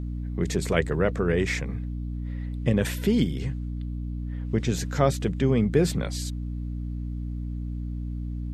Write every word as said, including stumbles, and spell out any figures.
which is like a reparation, and a fee, which is the cost of doing business.